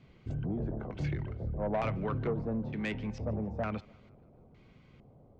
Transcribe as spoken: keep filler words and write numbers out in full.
Music comes here with. A lot of work goes into making something sound